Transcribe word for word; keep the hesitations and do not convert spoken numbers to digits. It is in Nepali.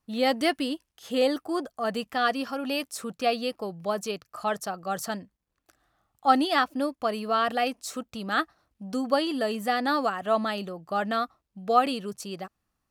यद्यपि, खेलकुद अधिकारीहरूले छुट्याइएको बजेट खर्च गर्छन्, अनि आफ्नो परिवारलाई छुट्टीमा दुबई लैजान वा रमाइलो गर्न बढी रुचि राख्छन्।